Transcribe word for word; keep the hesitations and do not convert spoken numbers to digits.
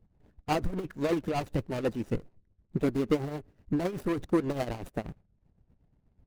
आधुनिक world class technology से, जो देते हैं नई सोच को नया रास्ता।